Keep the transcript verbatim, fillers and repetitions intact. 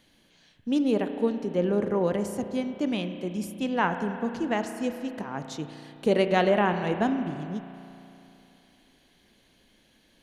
Mini racconti dell'orrore sapientemente distillati in pochi versi efficaci che regaleranno ai bambini